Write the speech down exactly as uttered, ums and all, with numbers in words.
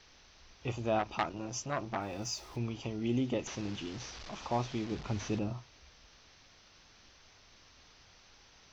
If there are partners, not buyers, whom we can really get synergies, of course we would consider.